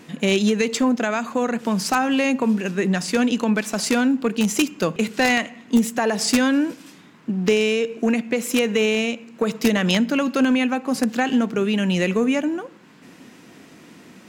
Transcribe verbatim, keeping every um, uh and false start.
Eh, y de hecho un trabajo responsable, coordinación y conversación, porque insisto, esta instalación de una especie de cuestionamiento de la autonomía del Banco Central no provino ni del gobierno